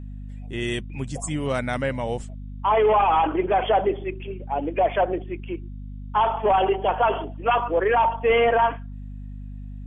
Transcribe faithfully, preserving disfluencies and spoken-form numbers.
e muchitsiwa na mai maofa aiwa handingashamisiki handingashamisiki actually takazviziva gore rapera